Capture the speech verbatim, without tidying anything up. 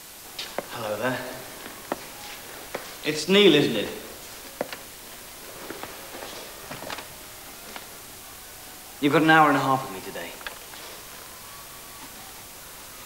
Hello there. It's Neil, isn't it? You've got an hour and a half with me today.